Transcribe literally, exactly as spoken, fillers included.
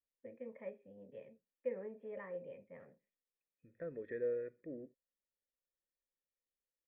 会更开心一点，更容易接纳一点这样子。嗯，但我觉得不